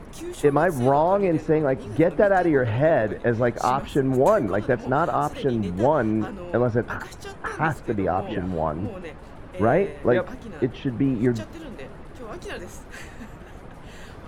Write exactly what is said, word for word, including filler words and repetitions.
Am I wrong in saying, like, get that out of your head as, like, option one? Like, that's not option one unless it has to be option one, right? Like, yep. It should be your...